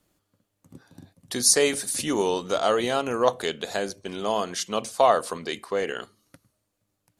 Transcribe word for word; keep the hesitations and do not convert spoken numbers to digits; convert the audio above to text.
To save fuel, the Ariane rocket has been launched not far from the equator.